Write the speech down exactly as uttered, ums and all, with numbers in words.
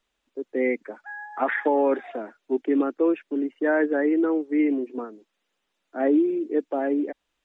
Teteca, a força, o que matou os policiais aí não vimos, mano. Aí, epa, aí